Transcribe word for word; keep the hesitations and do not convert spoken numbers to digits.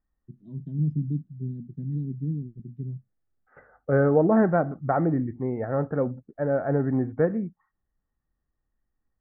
او تعملها في البيت ب- بتعملها بالجريل ولا بتجيبها؟ أه والله ب- بعمل الاثنين. يعني انت لو انا انا بالنسبه لي